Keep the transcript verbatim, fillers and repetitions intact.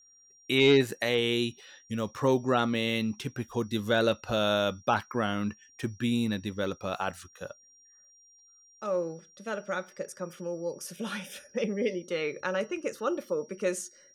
is a, you know, programming, typical developer background to being a developer advocate? Oh, developer advocates come from all walks of life. They really do. And I think it's wonderful because